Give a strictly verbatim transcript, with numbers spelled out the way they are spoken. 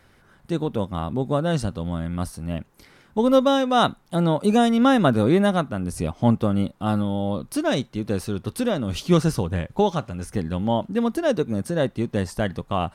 っていうことが僕は大事だと思いますね。僕の場合はあの意外に前までは言えなかったんですよ。本当にあの辛いって言ったりすると辛いのを引き寄せそうで怖かったんですけれども、でも辛い時に辛いって言ったりしたりとか